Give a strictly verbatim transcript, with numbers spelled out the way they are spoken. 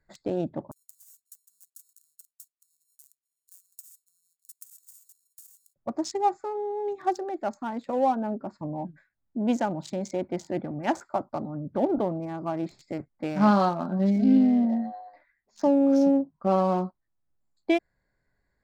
していいとか。私が住み始めた最初は、なんかその、うん。ビザの申請手数料も安かったのに、どんどん値上がりしてって。はあ、えうーん。え。そっかそっそう。か。で